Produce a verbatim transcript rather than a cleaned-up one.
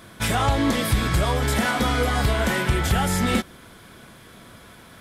Come if you don't have a lover and you just need